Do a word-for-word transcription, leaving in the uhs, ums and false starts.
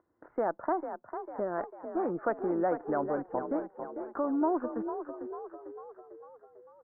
C'est après, c'est après, c'est vrai. Ouais, une fois qu'il est là et qu'il est en bonne santé, comment je peux...